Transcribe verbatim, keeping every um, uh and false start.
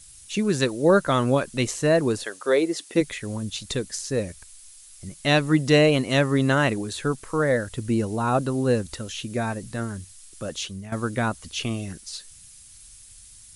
She was at work on what they said was her greatest picture when she took sick. And every day and every night it was her prayer to be allowed to live till she got it done. But she never got the chance.